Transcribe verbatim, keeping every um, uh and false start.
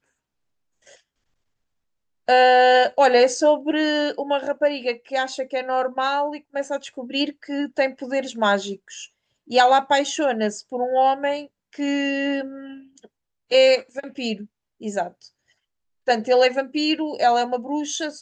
Ah, olha, é sobre uma rapariga que acha que é normal e começa a descobrir que tem poderes mágicos. E ela apaixona-se por um homem que hum, é vampiro. Exato. Portanto, ele é vampiro, ela é uma bruxa,